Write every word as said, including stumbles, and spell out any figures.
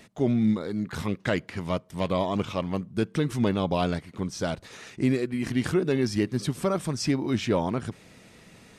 kom en gaan kyk wat wat daar aangaan, want dit klink vir my na 'n baie lekker konsert. En die, die groot ding is, jy het net so vinnig van sewe oseane